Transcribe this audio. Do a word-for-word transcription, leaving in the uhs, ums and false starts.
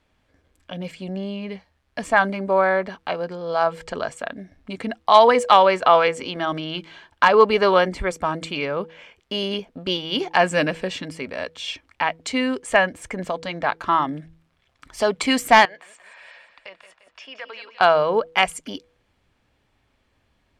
And if you need a sounding board, I would love to listen. You can always, always, always email me. I will be the one to respond to you. E B, as in efficiency bitch, at two cents consulting dot com. So two cents, it's T W O S E